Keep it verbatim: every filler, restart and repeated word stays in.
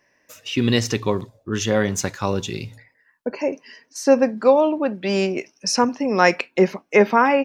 humanistic or Rogerian psychology? Okay, so the goal would be something like if if I